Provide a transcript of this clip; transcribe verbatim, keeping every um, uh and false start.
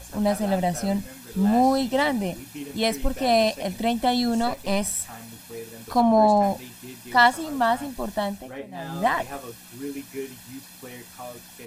una celebración muy grande, y es porque el treinta y uno es como casi más importante que Navidad.